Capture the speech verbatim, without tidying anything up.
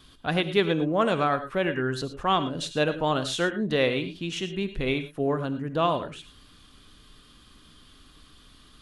I had given one of our creditors a promise that upon a certain day he should be paid four hundred dollars.